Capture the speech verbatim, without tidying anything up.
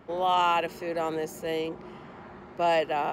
A lot of food on this thing, but uh,